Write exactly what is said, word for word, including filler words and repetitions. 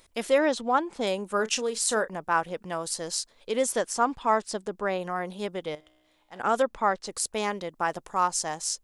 If there is one thing virtually certain about hypnosis, it is that some parts of the brain are inhibited and other parts expanded by the process.